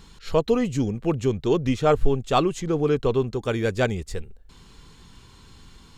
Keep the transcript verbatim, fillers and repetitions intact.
সতেরোই জুন পর্যন্ত দিশার ফোন চালু ছিল বলে তদন্তকারীরা জানিয়েছেন।